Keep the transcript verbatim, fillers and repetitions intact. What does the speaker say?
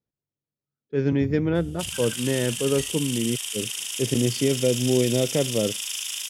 Doeddwn i ddim yn adnabod neb oedd o'r cwmni milltir, felly nes i yfed mwy na'r carfar.